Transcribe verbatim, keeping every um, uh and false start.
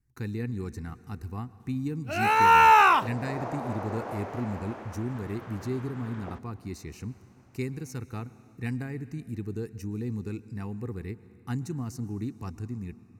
കല്യാൺ യോജന അഥവാ P M G K Y രണ്ടായിരത്തി ഇരുപത് ഏപ്രിൽ മുതൽ ജൂൺ വരെ വിജയകരമായി നടപ്പാക്കിയ ശേഷം കേന്ദ്ര സർക്കാർ രണ്ടായിരത്തി ഇരുപത് ജൂലൈ മുതൽ നവംബർ വരെ അഞ്ചു മാസം കൂടി പദ്ധതി നീട്ടി